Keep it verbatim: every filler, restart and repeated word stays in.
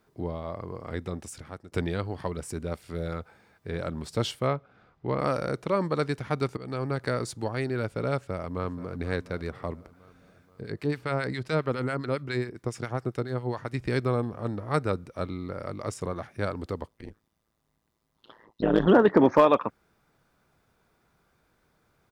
وأيضا تصريحات نتنياهو حول استهداف المستشفى، وترامب الذي يتحدث أن هناك أسبوعين إلى ثلاثة أمام نهاية هذه الحرب. كيف يتابع الإعلام العبري تصريحات نتنياهو وحديثي أيضا عن عدد الأسرى الأحياء المتبقين؟ يعني هنالك مفارقة